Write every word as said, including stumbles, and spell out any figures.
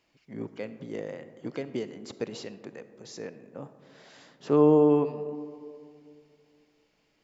You can be a you can be an inspiration to that person, you know. So